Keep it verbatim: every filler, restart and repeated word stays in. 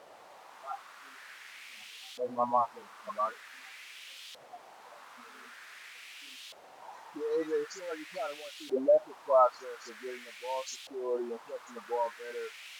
Mamaki, mamaki. Yeah, it seems like you kind of went through the mental process of getting the ball security and catching the ball better.